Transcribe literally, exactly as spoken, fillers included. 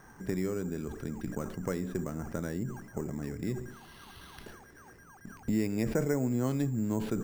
exteriores de los treinta y cuatro países van a estar ahí, o la mayoría. Y en esas reuniones no se